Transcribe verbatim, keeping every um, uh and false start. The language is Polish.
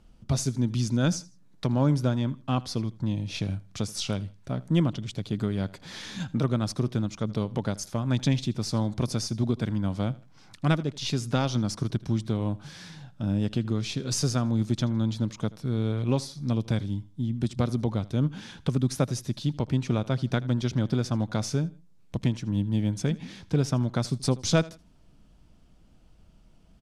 pasywny biznes, to moim zdaniem absolutnie się przestrzeli. Tak? Nie ma czegoś takiego jak droga na skróty na przykład do bogactwa. Najczęściej to są procesy długoterminowe, a nawet jak ci się zdarzy na skróty pójść do jakiegoś sezamu i wyciągnąć na przykład los na loterii i być bardzo bogatym, to według statystyki po pięciu latach i tak będziesz miał tyle samo kasy, po pięciu mniej, mniej więcej, tyle samo kasu, co przed